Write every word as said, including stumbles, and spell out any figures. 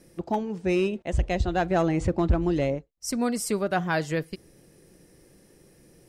do como vem essa questão da violência contra a mulher. Simone Silva, da Rádio F M.